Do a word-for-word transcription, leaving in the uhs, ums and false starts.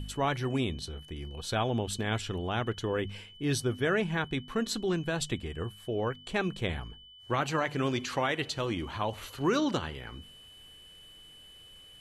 Roger Wiens of the Los Alamos National Laboratory is the very happy principal investigator for ChemCam. Roger, I can only try to tell you how thrilled I am